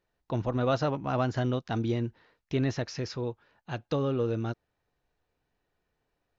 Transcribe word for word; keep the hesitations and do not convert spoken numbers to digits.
Conforme vas avanzando, también tienes acceso a todo lo demás.